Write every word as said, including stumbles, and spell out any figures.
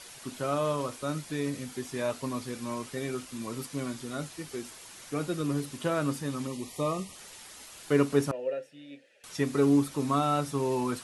escuchaba bastante, empecé a conocer nuevos géneros como esos que me mencionaste, pues yo antes no los escuchaba, no sé, no me gustaban, pero pues ahora sí siempre busco más o